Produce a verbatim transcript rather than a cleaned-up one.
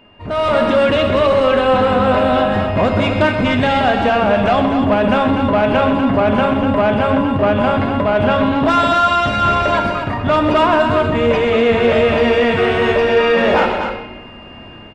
तो जोड़े गोड़ा अधिक थिला जा लंबा लंबा लंबा लंबा लंबा लंबा लंबा लंबा गोटे